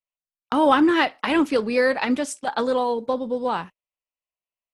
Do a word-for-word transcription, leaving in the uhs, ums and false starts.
Oh, I'm not, I don't feel weird. I'm just a little blah, blah, blah, blah.